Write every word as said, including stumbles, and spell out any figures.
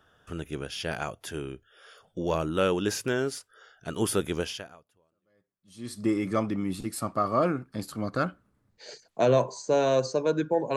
I want to give a shout out to all our loyal listeners and also give a shout out to our... Juste des exemples de musique sans parole, instrumentale? Alors, ça, ça va dépendre.